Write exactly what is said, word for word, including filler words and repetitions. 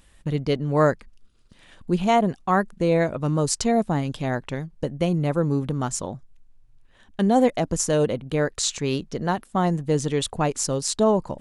But it didn't work. We had an arc there of a most terrifying character, but they never moved a muscle. Another episode at Garrick Street did not find the visitors quite so stoical.